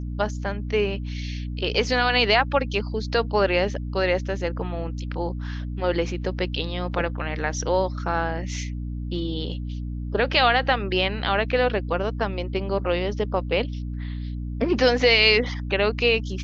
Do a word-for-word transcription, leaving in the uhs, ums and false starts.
bastante, eh, es una buena idea porque justo podrías, podrías hasta hacer como un tipo mueblecito pequeño para poner las hojas y creo que ahora también, ahora que lo recuerdo, también tengo rollos de papel. Entonces, creo que